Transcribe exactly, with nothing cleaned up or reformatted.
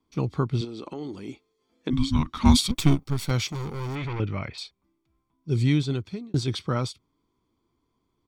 purposes only and does not constitute professional or legal advice. The views and opinions expressed